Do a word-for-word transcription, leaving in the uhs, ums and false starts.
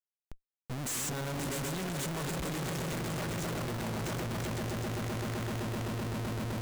Więc nie wiem, czy mogę powiedzieć,